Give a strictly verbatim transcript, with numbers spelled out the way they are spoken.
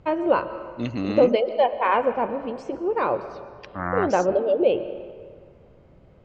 Quase lá. Então, Uhum. dentro da casa tava vinte e cinco graus. Eu Ah, andava sim. normalmente.